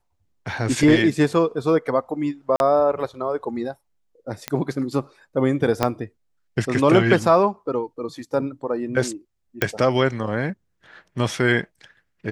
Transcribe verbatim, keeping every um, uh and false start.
Ajá, Y sí. si, y si eso, eso de que va, comi- va relacionado de comida, así como que se me hizo también interesante. Es que Entonces no lo está he bien, empezado, pero, pero sí están por ahí en es, mi lista. está bueno, ¿eh? No sé,